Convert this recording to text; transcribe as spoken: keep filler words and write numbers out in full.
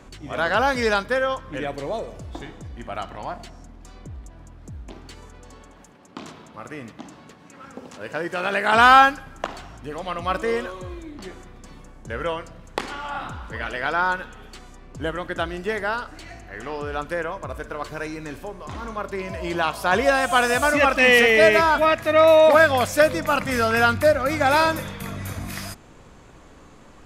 Para Galán y delantero. Y el... aprobado. Sí, y para aprobar. Martín. La dejadita, dale Galán. Llegó Manu Martín. Lebrón. Pégale Galán. Lebrón que también llega. El globo delantero para hacer trabajar ahí en el fondo a Manu Martín. Y la salida de pared de Manu Siete, Martín. Se queda. Cuatro. Juego, set y partido. Delantero y Galán.